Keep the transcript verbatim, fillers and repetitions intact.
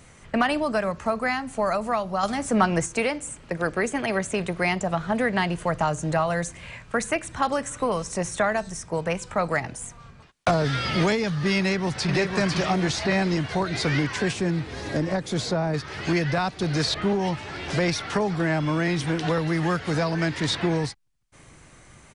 The money will go to a program for overall wellness among the students. The group recently received a grant of one hundred ninety-four thousand dollars for six public schools to start up the school-based programs. A way of being able to get them to understand the importance of nutrition and exercise, we adopted this school-based program arrangement where we work with elementary schools.